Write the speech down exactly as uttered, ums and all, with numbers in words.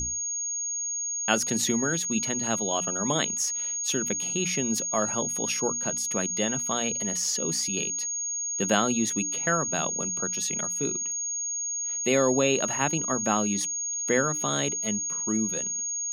As consumers, we tend to have a lot on our minds. Certifications are helpful shortcuts to identify and associate the values we care about when purchasing our food. They are a way of having our values verified and proven.